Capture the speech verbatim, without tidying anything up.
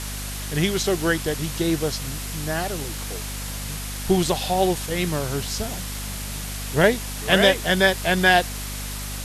And he was so great that he gave us Natalie Cole, who was a Hall of Famer herself, right? right? And that and that and that